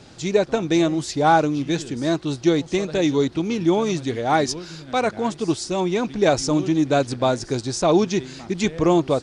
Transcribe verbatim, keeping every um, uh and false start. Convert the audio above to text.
Díria também anunciaram investimentos de oitenta e oito milhões de reais para a construção e ampliação de unidades básicas de saúde e de pronto atendimento.